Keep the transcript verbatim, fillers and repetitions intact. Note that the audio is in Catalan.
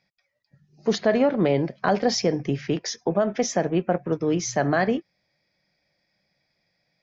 Posteriorment, altres científics ho van fer servir per produir samari.